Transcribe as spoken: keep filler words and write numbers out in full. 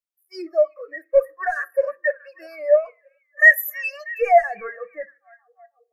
Sigo con estos brazos de fideo, así que hago lo que